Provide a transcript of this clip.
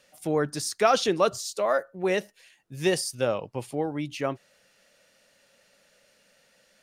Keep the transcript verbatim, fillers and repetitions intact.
for discussion. Let's start with this, though, before we jump